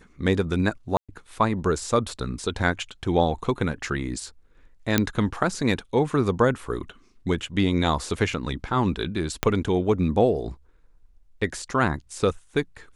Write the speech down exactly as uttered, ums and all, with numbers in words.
made of the net-like fibrous substance attached to all coconut trees, and compressing it over the breadfruit, which being now sufficiently pounded is put into a wooden bowl, extracts a thick,